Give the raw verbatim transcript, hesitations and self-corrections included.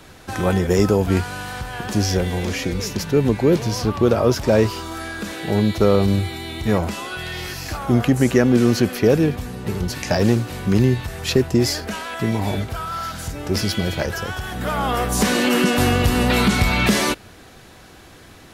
kleine Weih da, wie, das ist einfach was Schönes. Das tut mir gut, das ist ein guter Ausgleich. Und ähm, ja, ich umgebe mich gerne mit unseren Pferden, mit unseren kleinen Mini-Shetties, die wir haben. Das ist meine Freizeit.